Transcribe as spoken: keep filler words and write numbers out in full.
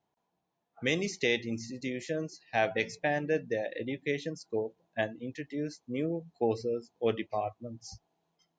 Many state institutions have expanded their education scope and introduced new courses or departments.